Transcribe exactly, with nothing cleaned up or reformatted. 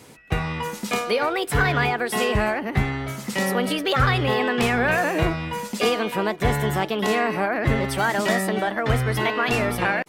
The only time I ever see her is when she's behind me in the mirror. Even from a distance I can hear her. I try to listen, but her whispers make my ears hurt.